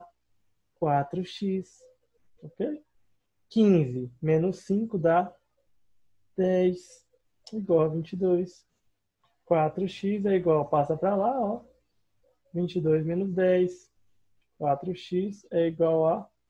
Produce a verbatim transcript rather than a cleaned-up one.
quatro x. Ok? quinze menos cinco dá dez, igual a vinte e dois. quatro x é igual, passa para lá, ó. vinte e dois menos dez. quatro x é igual a